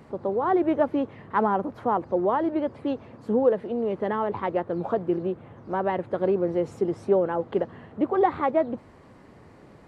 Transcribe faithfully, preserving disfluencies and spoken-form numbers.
طوالي بقى في عمارة أطفال، طوالي بقت في سهولة في إنه يتناول حاجات المخدر دي، ما بعرف تقريبا زي السيليسيون أو كده، دي كلها حاجات